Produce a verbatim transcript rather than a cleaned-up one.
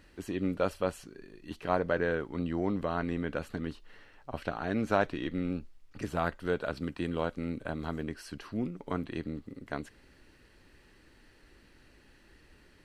ist eben das, was ich gerade bei der Union wahrnehme, dass nämlich auf der einen Seite eben gesagt wird, also mit den Leuten ähm, haben wir nichts zu tun und eben ganz